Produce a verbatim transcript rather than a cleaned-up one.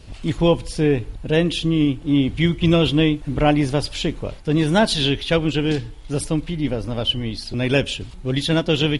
I chłopcy ręczni, i piłki nożnej brali z was przykład. To nie znaczy, że chciałbym, żeby zastąpili was na waszym miejscu najlepszym, bo liczę na to, że wy